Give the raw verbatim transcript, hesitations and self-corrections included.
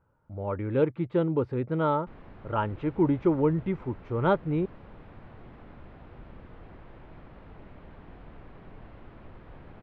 Modular kitchen बसयतना रांदचे कुडीच्यो वण्टी फुटच्यो नात न्ही?